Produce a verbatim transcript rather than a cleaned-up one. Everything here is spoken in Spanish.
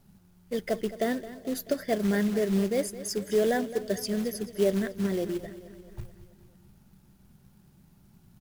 El capitán Justo Germán Bermúdez sufrió la amputación de su pierna malherida.